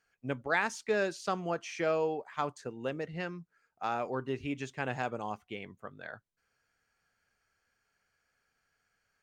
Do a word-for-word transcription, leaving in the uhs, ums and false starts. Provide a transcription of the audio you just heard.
Nebraska somewhat show how to limit him, uh, or did he just kind of have an off game from there?